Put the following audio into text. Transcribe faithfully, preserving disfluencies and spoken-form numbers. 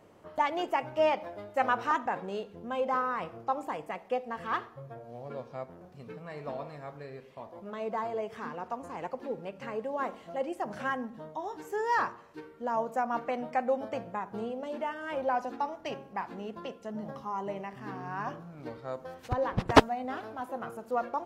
และนี่แจ็คเก็ตจะมาพาดแบบนี้ไม่ได้ต้องใส่แจ็คเก็ตนะคะอ๋อเหรอครับเห็นข้างในร้อนไงครับเลยถอดออกไม่ได้เลยค่ะเราต้องใส่แล้วก็ผูกเนคไทด้วยและที่สำคัญอ๋อเสื้อเราจะมาเป็นกระดุมติดแบบนี้ไม่ได้เราจะต้องติดแบบนี้ปิดจนถึงคอเลยนะคะเหรอครับวันหลังจำไว้นะมาสมัครสจวตต้อง